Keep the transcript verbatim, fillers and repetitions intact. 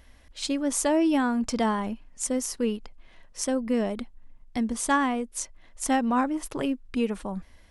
She was so young to die, so sweet, so good, and besides, so marvelously beautiful.